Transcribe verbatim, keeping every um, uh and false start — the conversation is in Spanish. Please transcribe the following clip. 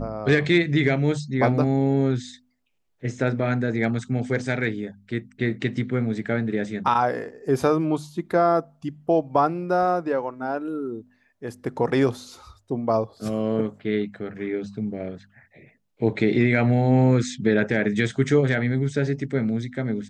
O sea que, digamos, banda. digamos, estas bandas, digamos, como Fuerza Regida, ¿qué, qué, qué tipo de música vendría siendo? Ah, eh, esa es música tipo banda, diagonal, este, corridos tumbados. Ok, corridos tumbados. Ok, y digamos, espérate, a ver, yo escucho, o sea, a mí me gusta ese tipo de música, me gusta.